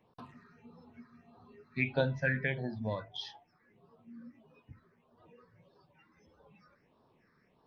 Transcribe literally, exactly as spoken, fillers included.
He consulted his watch.